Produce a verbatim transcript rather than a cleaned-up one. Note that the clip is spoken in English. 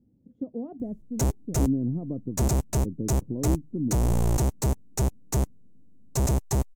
Or Best Director. And then how about the fact that they closed the movie?